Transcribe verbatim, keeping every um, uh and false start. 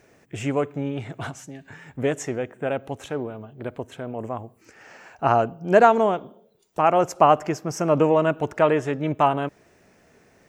životní vlastně věci, ve které potřebujeme, kde potřebujeme odvahu. A nedávno, pár let zpátky, jsme se na dovolené potkali s jedním pánem.